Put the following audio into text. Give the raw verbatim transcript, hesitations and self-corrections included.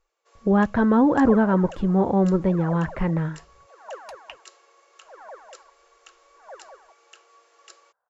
Wakamau arugaga mũkimo o mũthenya wa kana.